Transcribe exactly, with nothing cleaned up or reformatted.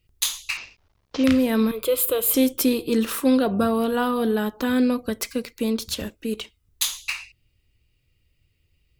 Timu ya Manchester City ilifunga bao lao la tano katika kipindi cha pili.